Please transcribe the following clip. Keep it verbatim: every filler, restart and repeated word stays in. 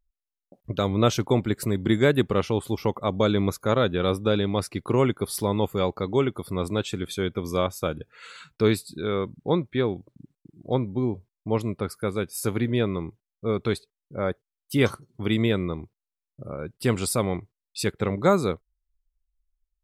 Там в нашей комплексной бригаде прошел слушок о бале-маскараде, раздали маски кроликов, слонов и алкоголиков, назначили все это в зоосаде. То есть э, он пел, он был, можно так сказать, современным, э, то есть э, техвременным, э, тем же самым сектором Газа,